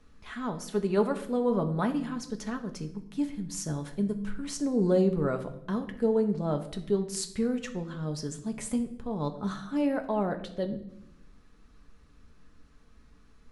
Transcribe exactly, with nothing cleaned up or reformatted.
House, for the overflow of a mighty hospitality, will give himself in the personal labor of outgoing love to build spiritual houses like Saint Paul, a higher art than